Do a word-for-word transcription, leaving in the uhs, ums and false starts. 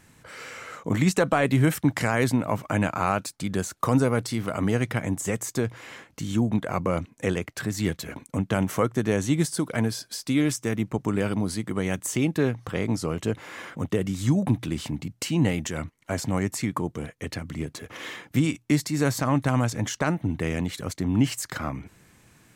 Und ließ dabei die Hüften kreisen auf eine Art, die das konservative Amerika entsetzte, die Jugend aber elektrisierte. Und dann folgte der Siegeszug eines Stils, der die populäre Musik über Jahrzehnte prägen sollte und der die Jugendlichen, die Teenager, als neue Zielgruppe etablierte. Wie ist dieser Sound damals entstanden, der ja nicht aus dem Nichts kam?